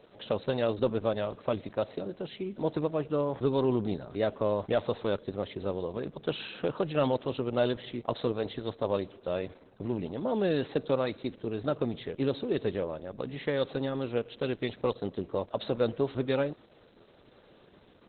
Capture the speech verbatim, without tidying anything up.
kształcenia, zdobywania kwalifikacji, ale też i motywować do wyboru Lublina jako miasta swojej aktywności zawodowej, bo też chodzi nam o to, żeby najlepsi absolwenci zostawali tutaj w Lublinie. Mamy sektor I T, który znakomicie ilustruje te działania, bo dzisiaj oceniamy, że cztery do pięciu procent tylko absolwentów wybierają